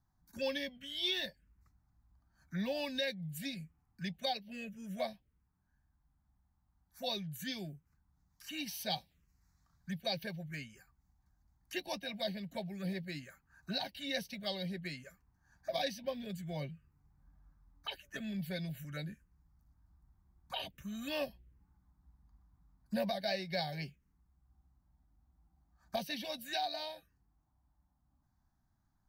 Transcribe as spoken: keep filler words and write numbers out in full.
connaît bien. L'on est dit, il parle pour un pouvoir. Faut le dire, qui ça, il parle faire pour le pays. Qui compte le prochain corps pour le pays? Là, qui est-ce qui parle dans le pays? Ça va ici, pas me dire, pas quitter le monde faire nous foutre, pas prendre dans bagaille égaré. Parce que je dis là,